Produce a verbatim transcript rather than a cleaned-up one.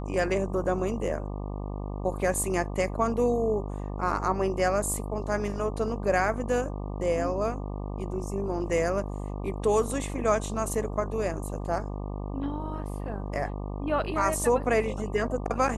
e ela herdou da mãe dela. Porque assim, até quando a, a mãe dela se contaminou estando grávida dela e dos irmãos dela, e todos os filhotes nasceram com a doença, tá? Nossa! É. E, e Passou pra eles de dentro da barriga.